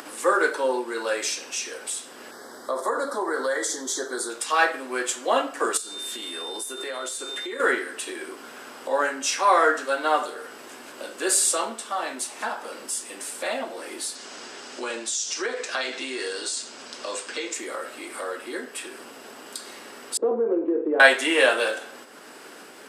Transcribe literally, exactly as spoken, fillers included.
vertical relationships. A vertical relationship is a type in which one person feels that they are superior to or in charge of another. And this sometimes happens in families when strict ideas of patriarchy are adhered to. Some women get the idea that